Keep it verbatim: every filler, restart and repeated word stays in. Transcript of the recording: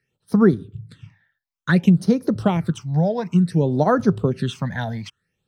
Three, I can take the profits, roll it into a larger purchase from AliExpress.